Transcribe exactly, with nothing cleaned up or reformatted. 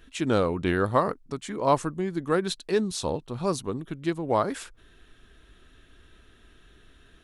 Don't you know, dear heart, that you offered me the greatest insult a husband could give a wife?